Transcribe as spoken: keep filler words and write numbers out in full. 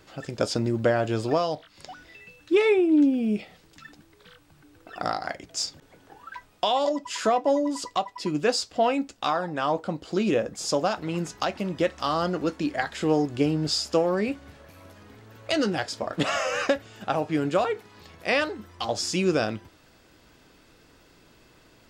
I think that's a new badge as well. Yay! Alright. All troubles up to this point are now completed, so that means I can get on with the actual game story in the next part. I hope you enjoyed, and I'll see you then.